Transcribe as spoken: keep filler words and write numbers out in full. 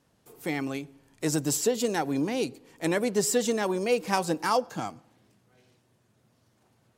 family, is a decision that we make. And every decision that we make has an outcome.